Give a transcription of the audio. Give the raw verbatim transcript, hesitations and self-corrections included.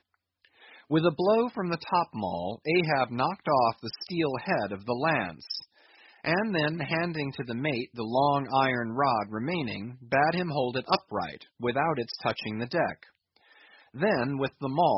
With a blow from the top-maul, Ahab knocked off the steel head of the lance, and then, handing to the mate the long iron rod remaining, bade him hold it upright, without its touching the deck. Then, with the maul,